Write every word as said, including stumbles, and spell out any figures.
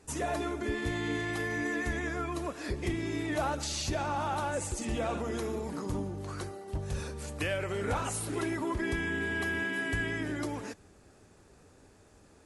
Я любил, и от счастья был глуп. В первый раз пригубил.